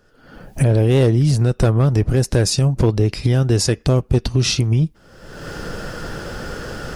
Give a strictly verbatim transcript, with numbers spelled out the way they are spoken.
Elle réalise notamment des prestations pour des clients des secteurs pétrochimie,